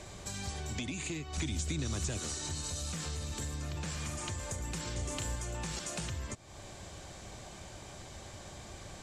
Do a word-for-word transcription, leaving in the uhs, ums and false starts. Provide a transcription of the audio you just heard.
Dirige Cristina Machado.